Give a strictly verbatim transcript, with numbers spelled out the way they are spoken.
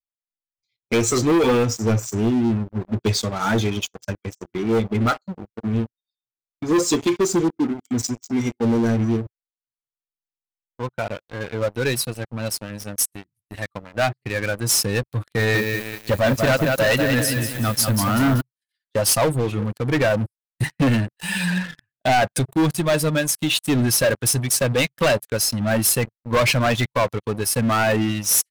tem essas nuances, assim, do personagem, a gente consegue perceber, é bem bacana também. E você, o que você viu por último, assim, que você me recomendaria? Pô, cara, eu adorei suas recomendações antes de, de recomendar, queria agradecer, porque já vai me tirar do tédio nesse final de semana, já salvou, viu? Muito obrigado. Ah, tu curte mais ou menos que estilo de série? Eu percebi que você é bem eclético, assim, mas você gosta mais de qual, pra poder ser mais